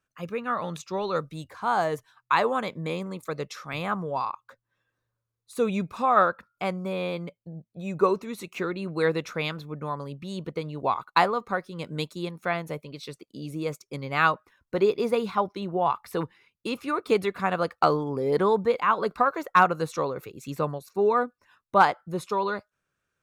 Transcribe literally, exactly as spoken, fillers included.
I bring our own stroller because I want it mainly for the tram walk. So you park and then you go through security where the trams would normally be, but then you walk. I love parking at Mickey and Friends. I think it's just the easiest in and out, but it is a healthy walk. So if your kids are kind of like a little bit out, like Parker's out of the stroller phase. He's almost four, but the stroller